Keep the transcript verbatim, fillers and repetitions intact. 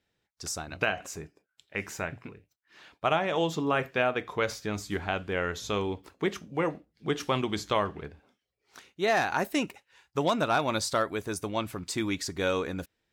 to sign up. That's it. Exactly. But I also like the other questions you had there. So which where which one do we start with? Yeah, I think the one that I want to start with is the one from two weeks ago in the